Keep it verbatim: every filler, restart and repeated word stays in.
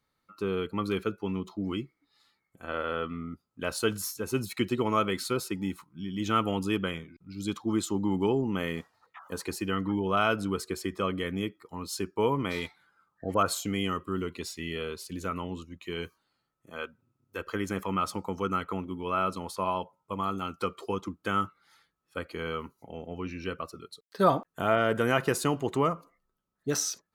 euh, comment vous avez fait pour nous trouver. Euh, la, seule, la seule difficulté qu'on a avec ça, c'est que des, les gens vont dire, ben, je vous ai trouvé sur Google, mais est-ce que c'est d'un Google Ads ou est-ce que c'est organique? On ne le sait pas, mais on va assumer un peu là, que c'est, euh, c'est les annonces, vu que euh, d'après les informations qu'on voit dans le compte Google Ads, on sort pas mal dans le top trois tout le temps. Fait que euh, on, on va juger à partir de ça. C'est bon. Euh, dernière question pour toi. Yes.